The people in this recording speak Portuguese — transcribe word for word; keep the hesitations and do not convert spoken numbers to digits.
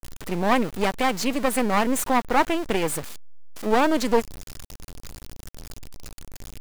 patrimônio e até a dívidas enormes com a própria empresa. O ano de dois